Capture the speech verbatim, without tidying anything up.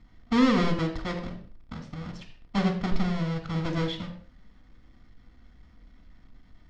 You were really good toward me, asked the master, as if continuing the conversation.